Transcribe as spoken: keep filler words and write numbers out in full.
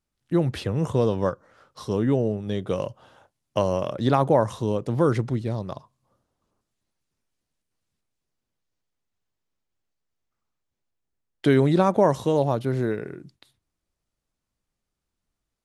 用瓶喝的味儿和用那个呃易拉罐喝的味儿是不一样的。对，用易拉罐喝的话，就是